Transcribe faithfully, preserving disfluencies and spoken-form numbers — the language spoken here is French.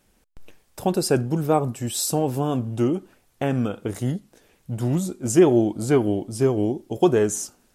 trente-sept boulevard du cent vingt-deux M R I, douze, zéro zéro zéro, Rodez.